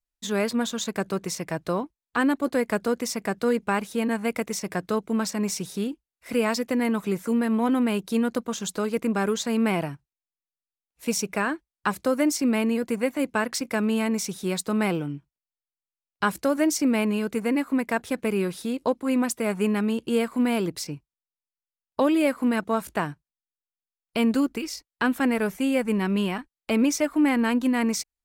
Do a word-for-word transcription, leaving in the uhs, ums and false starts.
ζωές μας ως εκατό τοις εκατό, αν από το εκατό τοις εκατό υπάρχει ένα δέκα τοις εκατό που μας ανησυχεί, χρειάζεται να ενοχληθούμε μόνο με εκείνο το ποσοστό για την παρούσα ημέρα. Φυσικά, αυτό δεν σημαίνει ότι δεν θα υπάρξει καμία ανησυχία στο μέλλον. Αυτό δεν σημαίνει ότι δεν έχουμε κάποια περιοχή όπου είμαστε αδύναμοι ή έχουμε έλλειψη. Όλοι έχουμε από αυτά. Εν τούτοις, αν φανερωθεί η αδυναμία, εμείς έχουμε ανάγκη να ανησυχούμε.